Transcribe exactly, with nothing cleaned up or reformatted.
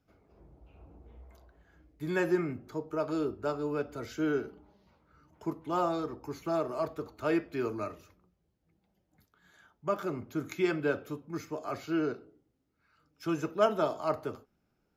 Dinledim toprağı, dağı ve taşı. Kurtlar, kuşlar artık Tayyip diyorlar. Bakın Türkiye'mde tutmuş bu aşı. Çocuklar da artık